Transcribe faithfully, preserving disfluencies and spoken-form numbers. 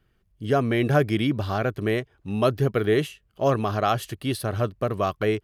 یامینڈھا گیری بھارت میں مدھیہ پردیش اور مہاراشٹر کی سرحد پر واقع